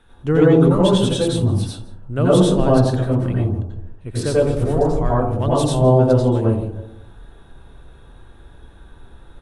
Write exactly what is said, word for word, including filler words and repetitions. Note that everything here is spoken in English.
During the course of six months, no supplies could come from England, except the fourth part of one small vessel waiting.